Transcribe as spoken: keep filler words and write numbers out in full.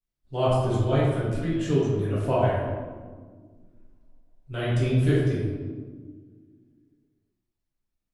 Lost his wife and three children in a fire. nineteen fifty.